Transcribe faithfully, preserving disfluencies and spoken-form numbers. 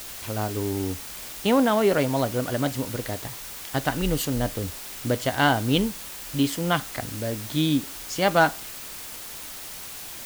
lalu. Imam Nawawi rahimahullah dalam Al-Majmu' berkata, at-ta'minu sunnatun, baca amin disunahkan bagi siapa?